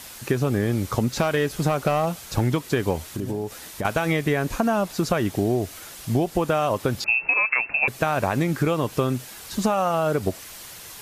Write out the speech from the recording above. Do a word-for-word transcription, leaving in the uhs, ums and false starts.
께서는 검찰의 수사가 정적 제거 그리고 야당에 대한 탄압 수사이고 무엇보다 어떤 했다라는 그런 어떤 수사를 목